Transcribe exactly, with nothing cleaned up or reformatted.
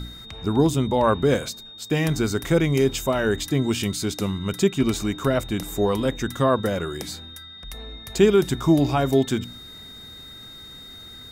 The Rosenbauer Best stands as a cutting-edge fire extinguishing system meticulously crafted for electric car batteries. Tailored to cool high-voltage